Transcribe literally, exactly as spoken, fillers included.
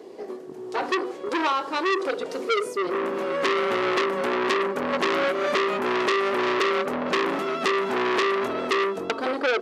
Bakın bu Hakan'ın çocukluk resmi. Hakan ne kadar